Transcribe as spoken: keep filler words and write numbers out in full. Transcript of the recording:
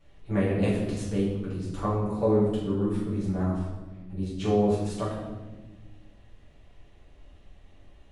He made an effort to speak, but his tongue clove to the roof of his mouth, and his jaws stuck